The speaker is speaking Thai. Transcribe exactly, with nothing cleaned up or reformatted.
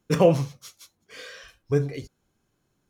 ลมมึงไอ้